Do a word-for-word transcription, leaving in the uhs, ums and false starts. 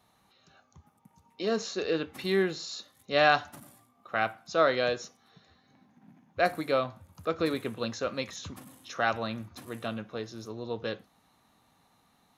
Yes, it appears... Yeah. Crap. Sorry, guys. Back we go. Luckily we can blink, so it makes traveling to redundant places a little bit